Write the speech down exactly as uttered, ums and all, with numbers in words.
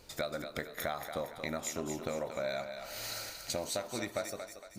città del peccato in assoluto europea. C'è un sacco di festa